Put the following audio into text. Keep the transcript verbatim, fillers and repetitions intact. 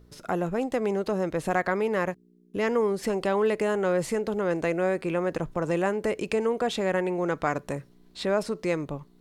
A los veinte minutos de empezar a caminar, le anuncian que aún le quedan novecientos noventa y nueve kilómetros por delante y que nunca llegará a ninguna parte. Lleva su tiempo.